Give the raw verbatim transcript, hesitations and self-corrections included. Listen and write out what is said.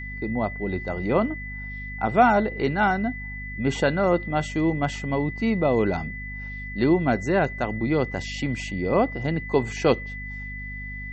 כמו הפרולטריון, אבל אינן משנות משהו משמעותי בעולם. לעומת זה, התרבויות השמשיות הן כובשות.